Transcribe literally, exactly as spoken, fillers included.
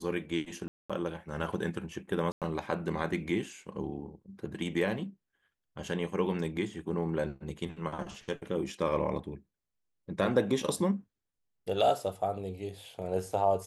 انتظار الجيش، اللي قال لك احنا هناخد انترنشيب كده مثلا لحد ميعاد الجيش او تدريب يعني، عشان يخرجوا من الجيش يكونوا ملنكين مع الشركة ويشتغلوا على طول. انت عندك جيش اصلا؟ للأسف عندي جيش، أنا لسه هقعد